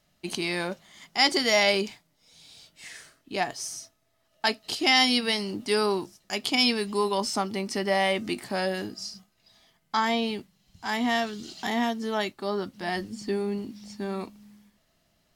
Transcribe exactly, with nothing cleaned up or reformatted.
Thank you. And today, yes, I can't even do, I can't even Google something today because I, I have, I have to like go to bed soon, so